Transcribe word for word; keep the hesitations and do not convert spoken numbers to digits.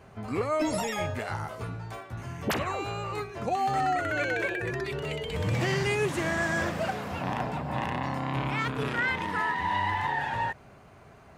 Blow me down. And pull! Loser! Happy Monica!